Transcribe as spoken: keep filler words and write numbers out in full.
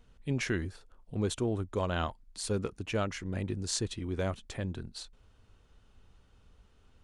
In truth, almost all had gone out, so that the judge remained in the city without attendance.